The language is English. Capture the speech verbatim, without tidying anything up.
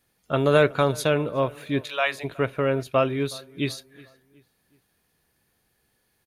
Another concern of utilizing reference values is